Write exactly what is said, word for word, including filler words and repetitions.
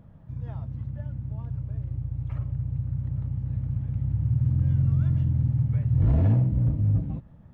Yeah, she's down wide the bay.